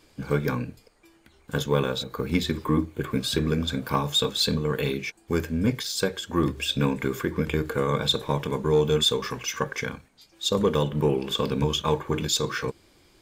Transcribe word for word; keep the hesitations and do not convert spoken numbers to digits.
her young, as well as a cohesive group between siblings and calves of similar age, with mixed-sex groups known to frequently occur as a part of a broader social structure. Subadult bulls are the most outwardly social,